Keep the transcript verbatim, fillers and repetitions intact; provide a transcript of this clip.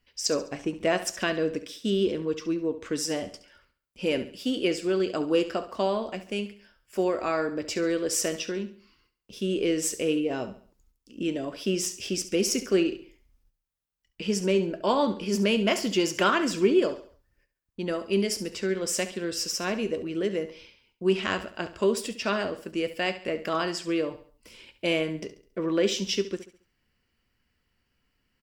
So I think that's kind of the key in which we will present him. He is really a wake-up call, I think, for our materialist century. He is a, uh, you know, he's he's basically his main all his main message is God is real. You know, in this materialist secular society that we live in, we have a poster child for the effect that God is real, and a relationship with